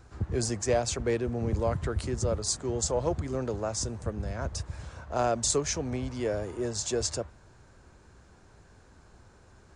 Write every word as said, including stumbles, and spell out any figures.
It was exacerbated when we locked our kids out of school. So I hope we learned a lesson from that. Um, social media is just a